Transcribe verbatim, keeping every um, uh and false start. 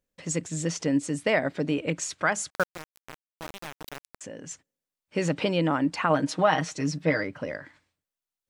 his existence is there for the express purposes. His opinion on Talents West is very clear.